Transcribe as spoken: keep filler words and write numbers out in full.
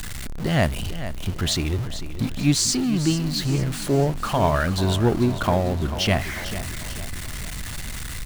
Daddy, he proceeded, you see these here four cards is what we call the Jack.